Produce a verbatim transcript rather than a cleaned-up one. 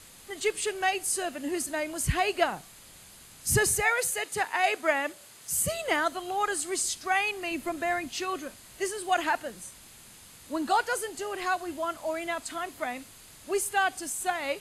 an Egyptian maidservant whose name was Hagar. So Sarah said to Abraham, see now, the Lord has restrained me from bearing children. This is what happens. When God doesn't do it how we want or in our time frame, we start to say,